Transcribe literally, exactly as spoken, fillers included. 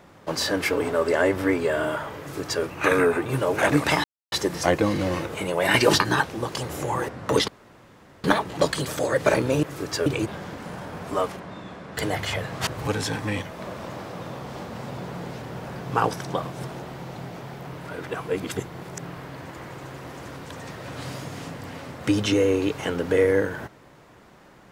On Central, you know, the Ivory, uh, it's a, you know, I haven't passed it. I don't know it. Anyway, I was not looking for it. I was not looking for it, but I made it's a love connection. What does that mean? Mouth love. B J and the Bear.